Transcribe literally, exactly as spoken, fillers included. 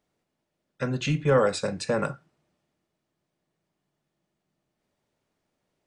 And the G P R S antenna.